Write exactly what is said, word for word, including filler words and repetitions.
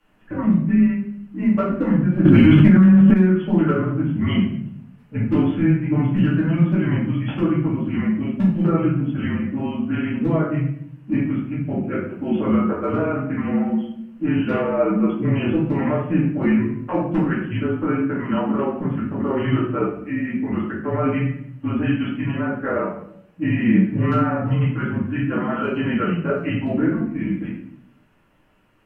Y, y básicamente ellos quieren ser soberanos de sí mismos. Entonces, digamos que ya tienen los elementos históricos, los elementos culturales, los elementos del lenguaje, pues que todos hablan catalán, tenemos la, las comunidades autónomas que pueden autorregir hasta determinado grado, con cierto grado de libertad eh, con respecto a Madrid. Entonces ellos tienen acá eh, una mini presencia que se llama la Generalitat y Gobierno, que